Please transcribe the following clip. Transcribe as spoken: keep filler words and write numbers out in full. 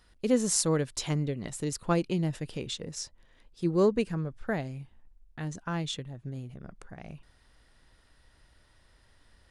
It is a sort of tenderness that is quite inefficacious. He will become a prey, as I should have made him a prey.